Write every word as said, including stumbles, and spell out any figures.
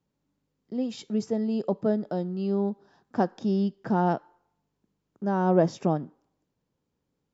Lige recently opened a new Yakizakana Restaurant